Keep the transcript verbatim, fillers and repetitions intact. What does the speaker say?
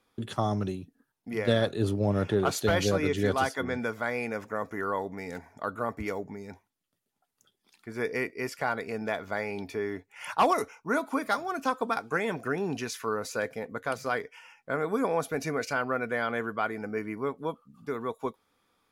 comedy. Yeah, that is one right there. That especially if you, you like them in the vein of Grumpier Old Men or Grumpy Old Men, because it, it, it's kind of in that vein too. I want real quick. I want to talk about Graham Greene just for a second, because like I mean, we don't want to spend too much time running down everybody in the movie. We'll, we'll do a real quick